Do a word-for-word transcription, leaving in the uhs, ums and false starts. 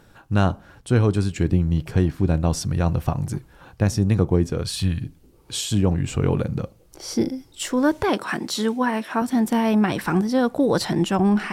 那最后就是决定你可以负担到什么样的房子，但是那个规则是适用于所有人的。是，除了贷款之外， Carlton 在买房的这个过程中还